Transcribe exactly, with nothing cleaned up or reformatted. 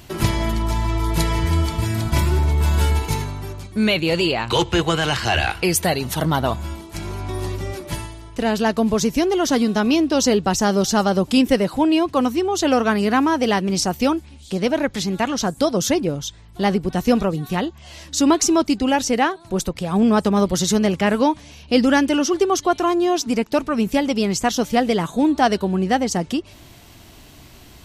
Mediodía. COPE Guadalajara. Estar informado. Tras la composición de los ayuntamientos el pasado sábado quince de junio, conocimos el organigrama de la Administración que debe representarlos a todos ellos, la Diputación Provincial. Su máximo titular será, puesto que aún no ha tomado posesión del cargo, el durante los últimos cuatro años director provincial de Bienestar Social de la Junta de Comunidades aquí,